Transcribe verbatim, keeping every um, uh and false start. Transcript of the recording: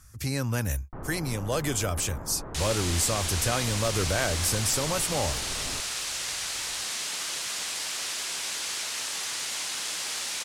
European linen, premium luggage options, buttery soft Italian leather bags, and so much more.